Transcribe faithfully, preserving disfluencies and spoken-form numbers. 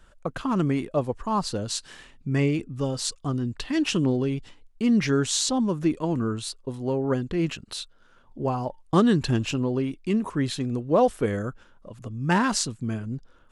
economy of a process may thus unintentionally injure some of the owners of low-rent agents, while unintentionally increasing the welfare of the mass of men